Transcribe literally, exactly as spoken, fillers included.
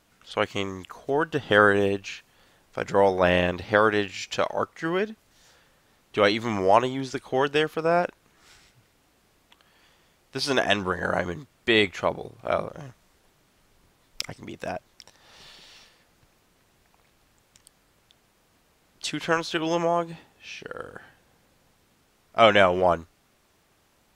So I can chord to heritage. If I draw land, heritage to Archdruid. Do I even want to use the chord there for that? This is an Endbringer. I'm in big trouble. Oh, I can beat that. Two turns to Ulamog? Sure. Oh no, one.